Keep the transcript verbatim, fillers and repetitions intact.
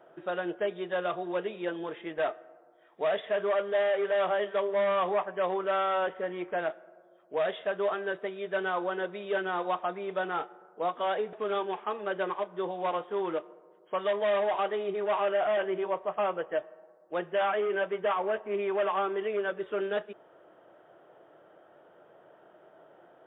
فلن تجد له وليا مرشدا، وأشهد أن لا إله إلا الله وحده لا شريك له، وأشهد أن سيدنا ونبينا وحبيبنا وقائدنا محمدا عبده ورسوله صلى الله عليه وعلى آله وصحابته والداعين بدعوته والعاملين بسنته